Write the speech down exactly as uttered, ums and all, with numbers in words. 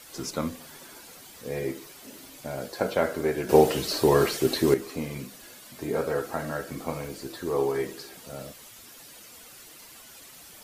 system, a uh, touch-activated voltage source, the two eighteen. The other primary component is the two oh eight uh,